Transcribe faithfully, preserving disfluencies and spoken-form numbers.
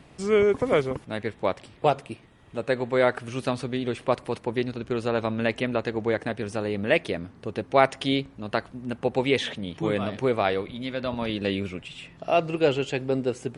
z talerza. Najpierw płatki. Płatki. Dlatego, bo jak wrzucam sobie ilość płatków odpowiednio, to dopiero zalewam mlekiem, dlatego, bo jak najpierw zaleję mlekiem, to te płatki, no tak po powierzchni pływają, pływają i nie wiadomo ile ich rzucić. A druga rzecz, jak będę wsypywał